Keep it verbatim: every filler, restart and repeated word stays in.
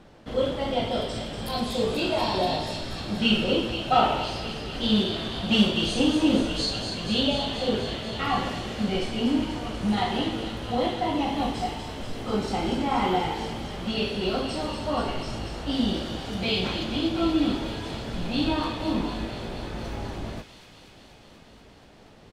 Amb sortida a les divuit hores i vint-i-cinc minuts. Via Sur. Ave. Destino Madrid, Puerta de Atocha. Con salida a las dieciocho horas y veinticinco minutos. Vía uno.